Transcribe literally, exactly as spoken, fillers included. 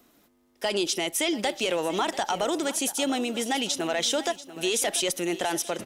Конечная цель – до первого марта оборудовать системами безналичного расчета весь общественный транспорт.